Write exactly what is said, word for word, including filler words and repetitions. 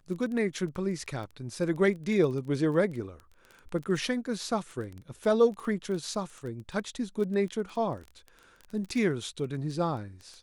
The good-natured police captain said a great deal that was irregular, but Grushenka's suffering, a fellow creature's suffering, touched his good-natured heart, and tears stood in his eyes.